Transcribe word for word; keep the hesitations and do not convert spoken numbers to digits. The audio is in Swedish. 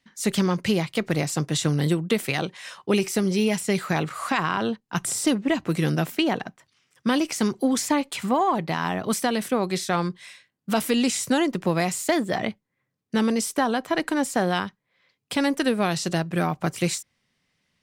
så kan man peka på det som personen gjorde fel och liksom ge sig själv skäl att sura på grund av felet. Man liksom osar kvar där och ställer frågor som: varför lyssnar du inte på vad jag säger? När man istället hade kunnat säga: kan inte du vara så där bra på att lyssna?